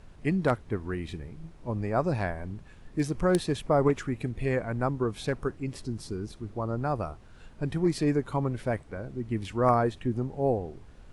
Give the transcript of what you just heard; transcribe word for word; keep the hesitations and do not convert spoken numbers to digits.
Inductive reasoning, on the other hand, is the process by which we compare a number of separate instances with one another, until we see the common factor that gives rise to them all.